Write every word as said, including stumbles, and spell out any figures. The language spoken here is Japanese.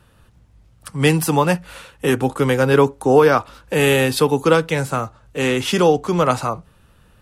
メンツもね、えー、僕、メガネロック大家、えー、小国楽健さん、えー、ヒロ奥村さん、